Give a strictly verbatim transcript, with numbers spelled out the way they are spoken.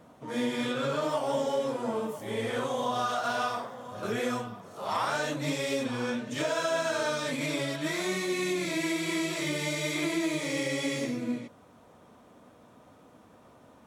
بالعرف وأعرض عن الجاهلين.